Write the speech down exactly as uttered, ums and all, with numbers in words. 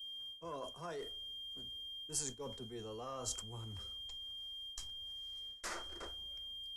Oh, hi. This has got to be the last one.